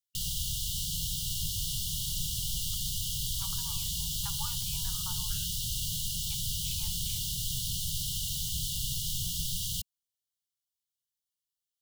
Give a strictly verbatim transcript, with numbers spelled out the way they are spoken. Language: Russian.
Ну, конечно, и с тобой время хорошее. Идите, черти.